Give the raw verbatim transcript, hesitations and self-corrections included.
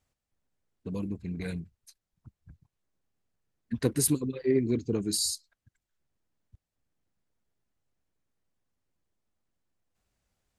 ده برضه كان جامد. انت بتسمع بقى ايه غير ترافيس؟